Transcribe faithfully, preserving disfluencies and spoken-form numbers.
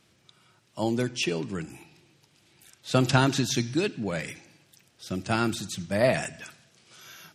on their children. Sometimes it's a good way. Sometimes it's bad.